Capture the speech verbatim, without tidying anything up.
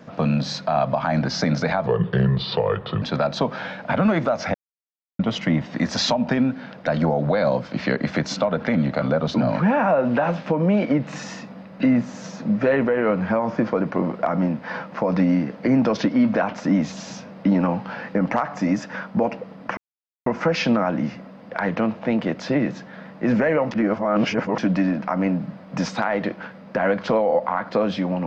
happens uh, behind the scenes. They have an insight into that. So I don't know if that's industry, if it's something that you are aware of. If you're, if it's not a thing, you can let us know. Well, that's for me. It's it's very very unhealthy for the I mean for the industry if that is you know in practice. But professionally, I don't think it is. It's very unfair to the I mean decide director or actors you want to